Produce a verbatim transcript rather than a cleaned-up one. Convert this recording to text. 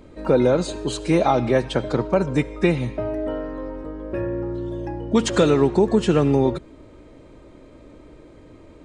Colours उसके आज्ञा चक्र पर दिखते हैं। कुछ कलरों को कुछ रंगों